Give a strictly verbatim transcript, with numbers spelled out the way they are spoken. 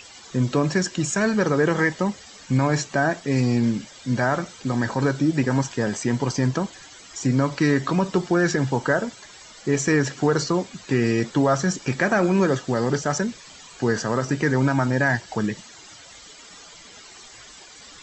Entonces, quizá el verdadero reto no está en dar lo mejor de ti, digamos que al cien por ciento, sino que cómo tú puedes enfocar ese esfuerzo que tú haces, que cada uno de los jugadores hacen, pues ahora sí que de una manera colectiva.